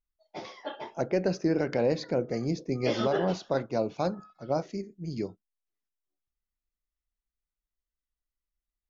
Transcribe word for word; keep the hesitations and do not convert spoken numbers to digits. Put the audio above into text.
Aquest estil requereix que el canyís tingués barbes perquè el fang agafi millor.